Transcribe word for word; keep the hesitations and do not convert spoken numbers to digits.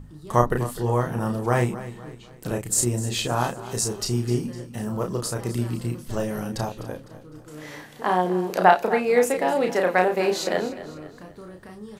carpeted floor, and on the right that I can see in this shot is a T V and what looks like a D V D player on top of it. Um, about three years ago, we did a renovation